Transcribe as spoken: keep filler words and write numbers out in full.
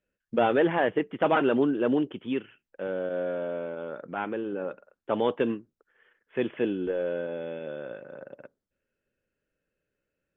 بعملها يا ستي طبعا ليمون ليمون كتير، أه بعمل آه، طماطم، فلفل، أه